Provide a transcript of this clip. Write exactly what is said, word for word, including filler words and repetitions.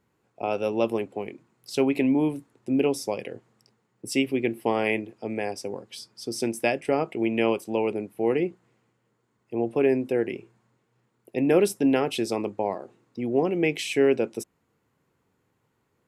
uh, the leveling point. So we can move the middle slider and see if we can find a mass that works. So since that dropped, we know it's lower than forty, and we'll put in thirty. And notice the notches on the bar. You want to make sure that the